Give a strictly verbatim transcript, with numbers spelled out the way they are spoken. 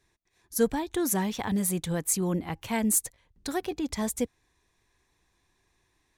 Sobald du solch eine Situation erkennst, drücke die Taste